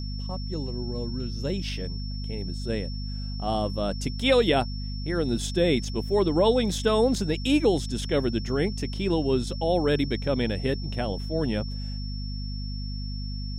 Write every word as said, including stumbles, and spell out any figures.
popularization, I can't even say it, of uh, tequila here in the States. Before the Rolling Stones and the Eagles discovered the drink, tequila was already becoming a hit in California.